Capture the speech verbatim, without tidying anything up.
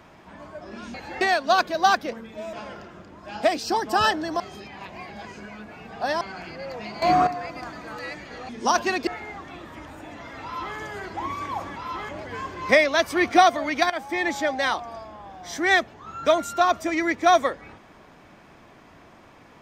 Yeah, lock it, lock it. Hey, short time, Lima. Lock it again. Hey, let's recover. We got to finish him now. Shrimp, don't stop till you recover.